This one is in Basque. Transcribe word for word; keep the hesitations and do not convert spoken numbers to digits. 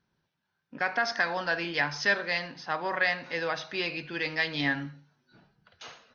Gatazka egon dadila zergen, zaborren edo azpiegituren gainean.